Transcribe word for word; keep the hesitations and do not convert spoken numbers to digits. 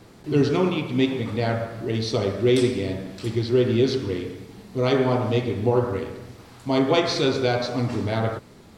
There's no need to make McNabb Rayside great again, because it already is great, but I want to make it more great. My wife says that's ungrammatical.